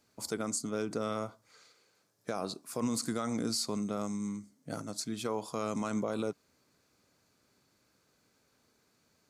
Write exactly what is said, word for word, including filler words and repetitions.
auf der ganzen Welt äh, ja, von uns gegangen ist. Und ähm, ja, natürlich auch äh, mein Beileid.